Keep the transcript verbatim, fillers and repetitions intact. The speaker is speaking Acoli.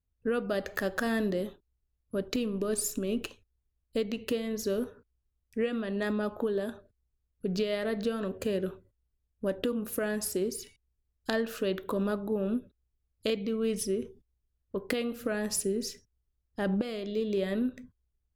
Robert Kakande, Otim Bosmik, Eddy Kenzo, Rema Namakula, Ojera John Okello, Watum Francis, Alfred Komagum, Eddie Wizzy, Okeng Francis, Abe Lilian,